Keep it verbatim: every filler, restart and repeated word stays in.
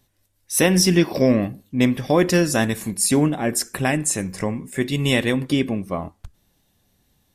Saint-Sulpice nimmt heute seine Funktion als Kleinzentrum für die nähere Umgebung wahr.